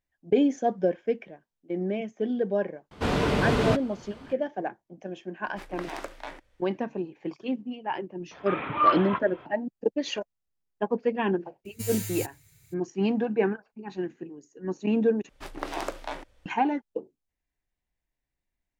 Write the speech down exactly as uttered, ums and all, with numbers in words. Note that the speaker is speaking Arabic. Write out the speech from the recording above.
بيصدّر فكرة للناس اللي برّه عن ولاد المصريين كده، فلأ، أنت مش من حقك تعمل كده، وأنت في ال في الcase دي لأ، أنت مش حُر، لإن أنت بتغني صوت الشعب، تاخد فكرة عن المصريين دول بيئة، المصريين دول بيعملوا حاجة عشان الفلوس، المصريين دول مش الحالة